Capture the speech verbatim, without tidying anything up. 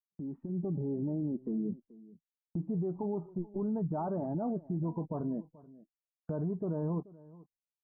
Tuition तो भेजना ही नहीं चाहिए, क्योंकि देखो वो स्कूल में जा रहे हैं ना, वो चीजों को पढ़ने कर ही तो रहे हो।